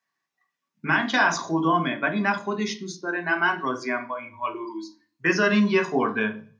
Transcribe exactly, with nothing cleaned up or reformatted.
من که از خدامه، ولی نه خودش دوست داره نه من راضیم با این حال و روز. بذاریم یه خورده